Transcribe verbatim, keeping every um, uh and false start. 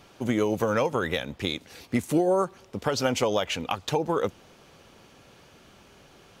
movie over and over again, Pete. Before the presidential election, October of